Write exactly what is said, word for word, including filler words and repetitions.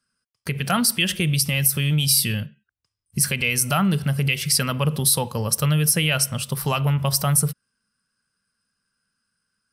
Капитан в спешке объясняет свою миссию. Исходя из данных, находящихся на борту Сокола, становится ясно, что флагман повстанцев